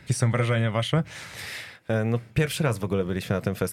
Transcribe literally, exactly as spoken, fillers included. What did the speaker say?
Jakie są wrażenia wasze? No pierwszy raz w ogóle byliśmy na tym festiwalu.